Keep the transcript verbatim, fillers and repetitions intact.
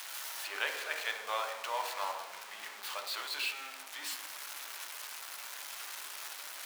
Direkt erkennbar in Dorfnamen, wie im französischen Bis